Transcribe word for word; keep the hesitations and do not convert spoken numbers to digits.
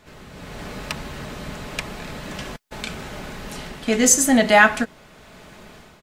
Okay, this is an adapter.